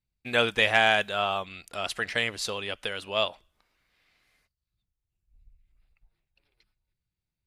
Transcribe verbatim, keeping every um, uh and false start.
know that they had um, a spring training facility up there as well.